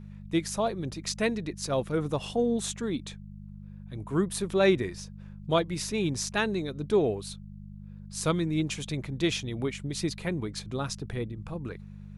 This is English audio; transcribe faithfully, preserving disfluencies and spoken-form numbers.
The excitement extended itself over the whole street, and groups of ladies might be seen standing at the doors, some in the interesting condition in which Missus Kenwigs had last appeared in public.